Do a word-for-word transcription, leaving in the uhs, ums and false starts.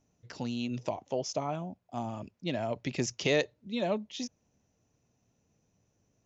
clean, thoughtful style. Um, you know, because Kit, you know, she's